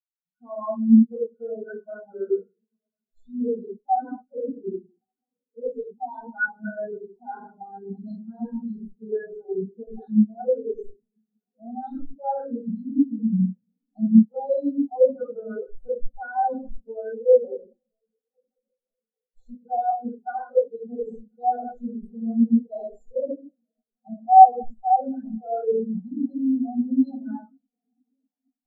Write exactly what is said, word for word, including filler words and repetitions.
从这个呃是他自己，就是他他的他他的他的spiritual because I noticed when I started reading and praying over the sides for a little, she got excited because she felt she was going to get sick, and all of a sudden I started reading and reading and I